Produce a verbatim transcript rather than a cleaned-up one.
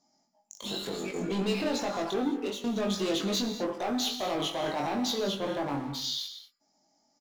Dimecres de Patum és un dels dies més importants per als berguedans i les berguedanes.